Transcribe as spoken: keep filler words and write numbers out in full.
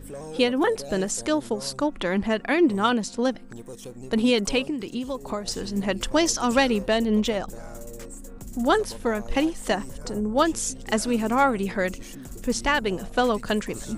He had once been a skillful sculptor and had earned an honest living, but he had taken to evil courses and had twice already been in jail. Once for a petty theft, and once, as we had already heard, for stabbing a fellow countryman.